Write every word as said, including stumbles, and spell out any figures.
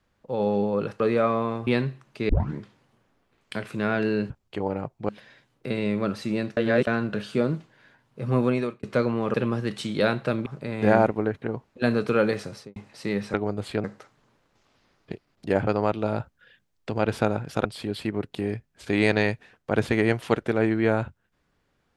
o la explotó bien, que al final, Qué buena. Bueno, eh, bueno, si bien está allá en gran región, es muy bonito porque está como termas de Chillán también, de eh, árboles, creo. la naturaleza, sí, sí, exacto. Recomendación. Sí. Ya, retomar la, tomar esa, esa sí o sí, porque se viene, parece que bien fuerte la lluvia